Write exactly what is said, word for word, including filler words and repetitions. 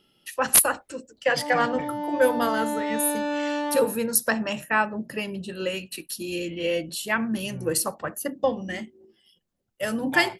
Passar tudo, que acho que ela nunca comeu uma lasanha assim. Que eu vi no supermercado um creme de leite que ele é de amêndoas, só pode ser bom, né? Eu nunca